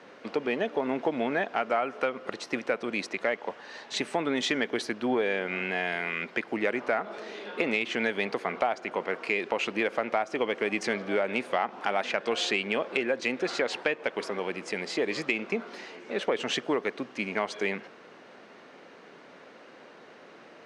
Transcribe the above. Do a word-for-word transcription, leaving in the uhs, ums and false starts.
molto bene, con un comune ad alta recettività turistica. Ecco, si fondono insieme queste due mh, peculiarità e ne esce un evento fantastico, perché posso dire fantastico perché l'edizione di due anni fa ha lasciato il segno e la gente si aspetta questa nuova edizione, sia residenti e poi sono sicuro che tutti i nostri